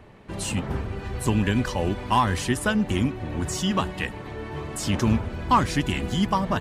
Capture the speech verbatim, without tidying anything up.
区，总人口二十三点五七万人，其中二十点一八万